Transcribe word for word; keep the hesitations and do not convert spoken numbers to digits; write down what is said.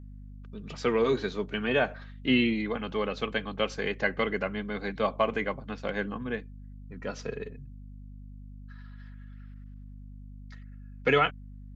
Reservoir Dogs es su primera. Y bueno, tuvo la suerte de encontrarse este actor que también ves de todas partes y capaz no sabes el nombre. El que hace de. Pero bueno,